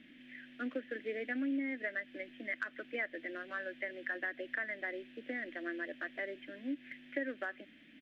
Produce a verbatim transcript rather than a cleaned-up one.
În cursul zilei de mâine, vremea se menține apropiată de normalul termic al datei calendaristice în cea mai mare parte a regiunii. Cerul va fi